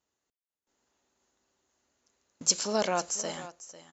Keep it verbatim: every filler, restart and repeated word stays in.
дефлорация